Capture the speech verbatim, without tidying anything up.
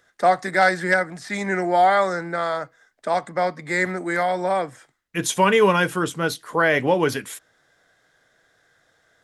talk to guys we haven't seen in a while and uh, talk about the game that we all love. It's funny, when I first met Craig, what was it?